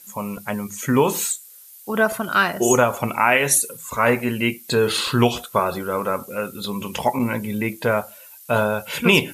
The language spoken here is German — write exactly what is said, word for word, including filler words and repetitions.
von einem Fluss oder von Eis oder von Eis freigelegte Schlucht quasi oder oder äh, so, so ein trockengelegter äh, nee